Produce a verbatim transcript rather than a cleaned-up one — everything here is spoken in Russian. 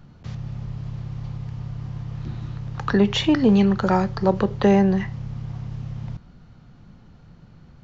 включи ленинград лабутены